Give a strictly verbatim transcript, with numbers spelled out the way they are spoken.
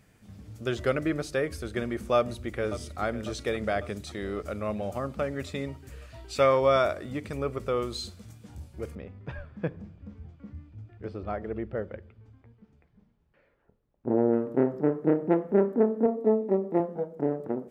There's going to be mistakes, there's going to be flubs because I'm just getting back into a normal horn playing routine. So uh, you can live with those with me. This is not going to be perfect.